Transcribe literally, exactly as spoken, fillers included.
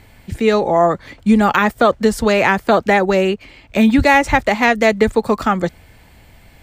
feel, or, you know, I felt this way, I felt that way. And you guys have to have that difficult conversation.